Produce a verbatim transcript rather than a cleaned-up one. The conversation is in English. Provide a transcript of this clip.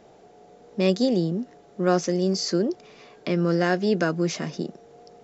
Maggie Lim Rosaline Soon and Moulavi Babu Sahib